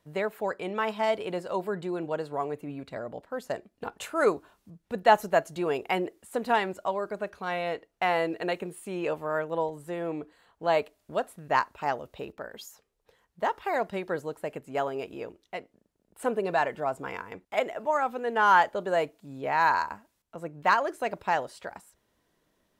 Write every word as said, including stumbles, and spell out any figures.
Therefore, in my head, it is overdue and what is wrong with you, you terrible person. Not true, but that's what that's doing. And sometimes I'll work with a client and, and I can see over our little Zoom, like, what's that pile of papers? That pile of papers looks like it's yelling at you. And something about it draws my eye. And more often than not, they'll be like, yeah. I was like, that looks like a pile of stress.